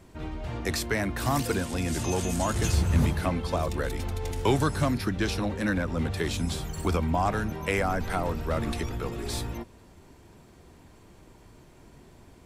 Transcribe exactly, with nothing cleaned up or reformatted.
Expand confidently into global markets and become cloud-ready. Overcome traditional internet limitations with a modern A I-powered routing capabilities.